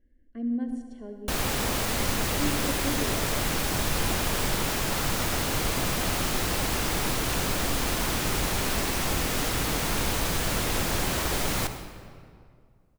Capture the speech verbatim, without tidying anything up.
I must tell you.